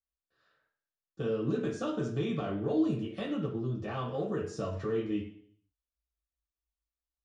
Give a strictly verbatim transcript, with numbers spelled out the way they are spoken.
The lip itself is made by rolling the end of the balloon down over itself during the